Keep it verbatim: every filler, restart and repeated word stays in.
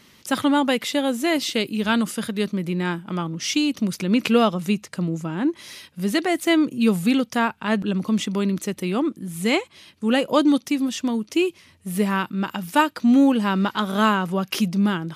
צריך לומר בהקשר הזה שאיראן הופכת להיות מדינה, אמרנו, שיעית, מוסלמית, לא ערבית כמובן, וזה בעצם יוביל אותה עד למקום שבו היא נמצאת היום. זה, ואולי עוד מוטיב משמעותי, זה המאבק מול המערב או הקדמה.